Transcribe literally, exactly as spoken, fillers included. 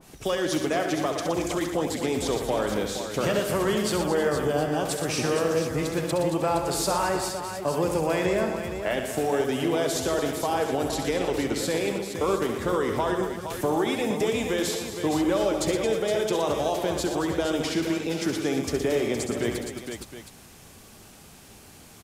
Players who've been averaging about twenty-three points a game so far in this tournament. Kenneth Farid's aware of them, that's for sure. He's been told about the size of Lithuania. And for the U S starting five, once again, it'll be the same. Irving, Curry, Harden, Farid and Davis, who we know have taken advantage. A lot of offensive rebounding, should be interesting today against the big.